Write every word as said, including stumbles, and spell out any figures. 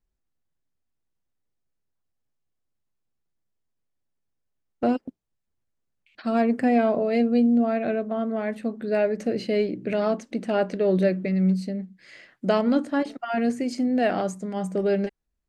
Aa, harika ya. O evin var, araban var. Çok güzel bir ta- şey, rahat bir tatil olacak benim için. Damlataş mağarası için de astım hastalarını